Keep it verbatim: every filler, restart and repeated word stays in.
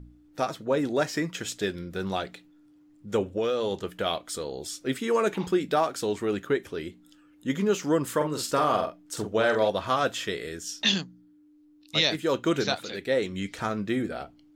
that's way less interesting than, like, the world of Dark Souls. If you want to complete Dark Souls really quickly, you can just run from the start to where all the hard shit is. Like, yeah, if you're good exactly. enough at the game, you can do that.